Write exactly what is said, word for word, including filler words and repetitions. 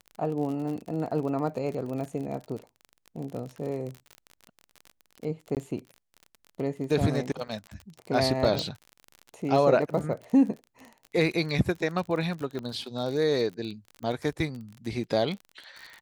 algún, alguna materia, alguna asignatura. Entonces, este sí, precisamente. Definitivamente, así Claro, pasa. sí, Ahora, suele mm, pasar. e- en este tema, por ejemplo, que mencionaba de- del marketing digital,